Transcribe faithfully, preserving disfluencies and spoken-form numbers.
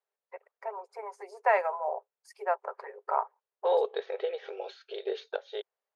かにテニス自体がもう好きだったというか。そうですね、テニスも好きでしたし、